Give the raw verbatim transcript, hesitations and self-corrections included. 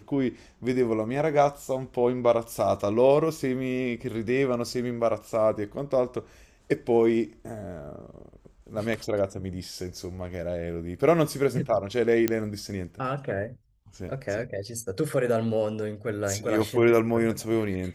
per cui vedevo la mia ragazza un po' imbarazzata, loro semi che ridevano, semi imbarazzati e quant'altro, e poi eh, la mia ex ragazza mi disse, insomma, che era Elodie, però non si presentarono, cioè lei, lei non disse niente. Ah, ok. Sì, sì. Ok, ok, ci sta. Tu fuori dal mondo in quella, in Sì, quella io fuori dal mondo io non scenetta. sapevo niente.